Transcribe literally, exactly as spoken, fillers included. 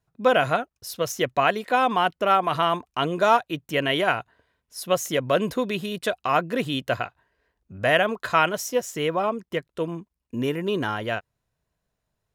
अक्बरः स्वस्य पालिकामात्रामहाम् अङ्गा इत्यनया, स्वस्य बन्धुभिः च आगृहीतः, बैरम् खानस्य सेवां त्यक्तुं निर्णिनाय।